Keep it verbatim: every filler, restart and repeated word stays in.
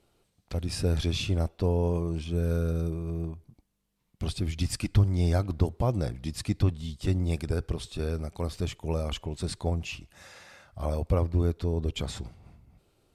tady se hřeší na to, že prostě vždycky to nějak dopadne, vždycky to dítě někde prostě nakonec v té škole a školce skončí. Ale opravdu je to do času.